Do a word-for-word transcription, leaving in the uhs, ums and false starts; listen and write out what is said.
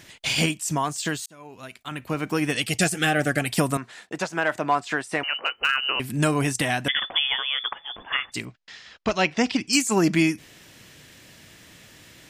hates monsters so like unequivocally that it doesn't matter, they're going to kill them. It doesn't matter if the monster is Sam, know his dad. Do, but like they could easily be